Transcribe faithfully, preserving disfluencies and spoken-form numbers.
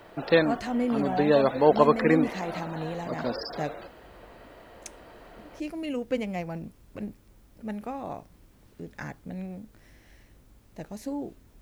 เพราะถ้าไม่มีน้องไม่มีใครทำอันนี้แล้วนะแต่พี่ก็ไม่รู้เป็นยังไงมันมันมันก็อึดอัดมันแต่ก็สู้